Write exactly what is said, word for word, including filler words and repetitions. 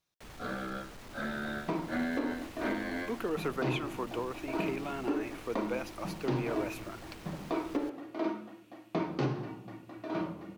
Book a reservation for Dorothy Kayla and I for the best Osteria restaurant.